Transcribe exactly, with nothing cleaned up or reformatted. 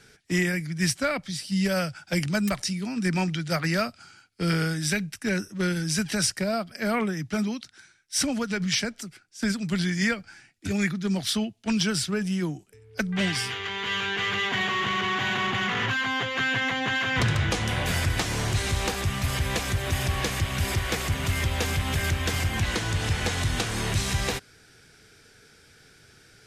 et avec des stars, puisqu'il y a, avec Mad Martigan, des membres de Daria, euh, Z, euh, Zetaskar, Earl et plein d'autres, sans voix de la bûchette, c'est, on peut le dire, et on écoute le morceau Pontius Radio, Adbons.